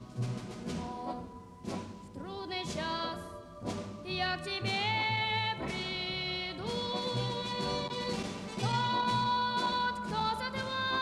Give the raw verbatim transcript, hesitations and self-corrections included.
В трудный час я к тебе